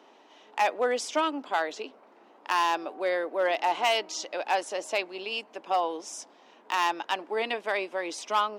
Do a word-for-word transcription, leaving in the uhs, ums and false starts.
Uh, we're a strong party. Um, we're we're ahead. As I say, we lead the polls, um, and we're in a very, very strong